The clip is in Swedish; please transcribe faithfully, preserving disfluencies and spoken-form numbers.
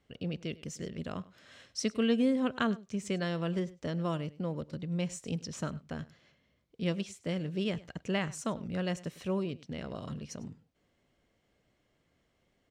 i mitt yrkesliv idag. Psykologi har alltid sedan jag var liten varit något av det mest intressanta jag visste eller vet att läsa om. Jag läste Freud när jag var liksom